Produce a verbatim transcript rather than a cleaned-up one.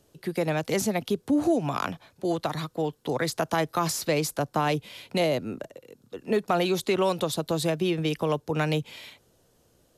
kykenevät ensinnäkin puhumaan puutarhakulttuurista tai kasveista tai ne, nyt mä olin justiin Lontoossa tosiaan viime viikonloppuna, niin